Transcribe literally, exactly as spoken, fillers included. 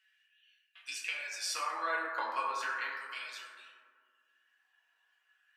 This guy is a songwriter, composer, improviser.